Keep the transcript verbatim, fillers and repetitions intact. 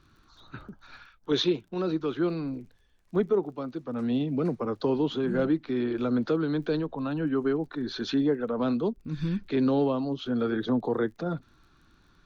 Pues sí, una situación muy preocupante para mí, bueno, para todos, eh, uh-huh. Gaby, que lamentablemente año con año yo veo que se sigue agravando, uh-huh. que no vamos en la dirección correcta.